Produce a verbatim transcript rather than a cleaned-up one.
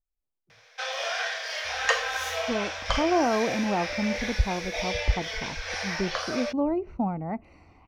So, hello and welcome to the Pelvic Health Podcast. This is Lori Forner,